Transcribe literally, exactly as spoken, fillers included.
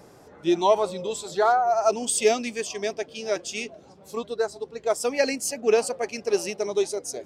de novas indústrias já anunciando investimento aqui em Irati, fruto dessa duplicação e além de segurança para quem transita na duzentos e setenta e sete.